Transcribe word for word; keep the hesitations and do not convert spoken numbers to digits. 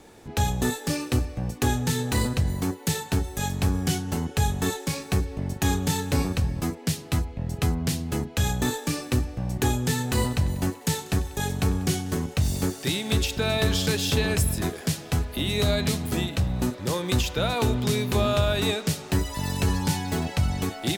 Ты мечтаешь о счастье и о любви, но мечта уплывает, и